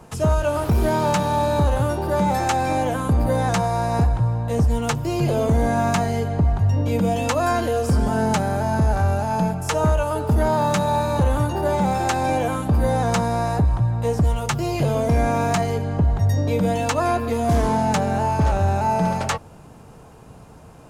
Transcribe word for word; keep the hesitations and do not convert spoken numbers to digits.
So don't cry, don't cry, don't cry. It's gonna be alright. You better wear your smile. So don't cry, don't cry, don't cry. It's gonna be alright. You better wipe your eyes.